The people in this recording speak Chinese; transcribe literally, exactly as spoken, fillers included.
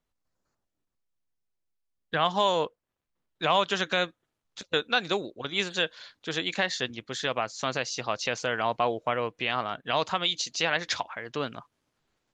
然后，然后就是跟，呃，那你的五，我的意思是，就是一开始你不是要把酸菜洗好切丝儿，然后把五花肉煸了，然后他们一起接下来是炒还是炖呢？